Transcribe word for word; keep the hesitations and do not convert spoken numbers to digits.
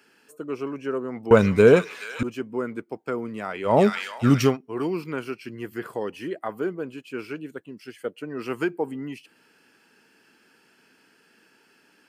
z tego, że ludzie robią błędy, ludzie błędy popełniają, ludziom różne rzeczy nie wychodzi, a wy będziecie żyli w takim przeświadczeniu, że wy powinniście